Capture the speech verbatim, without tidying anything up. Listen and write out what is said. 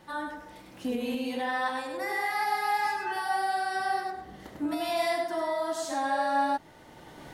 Királynemben méltóság.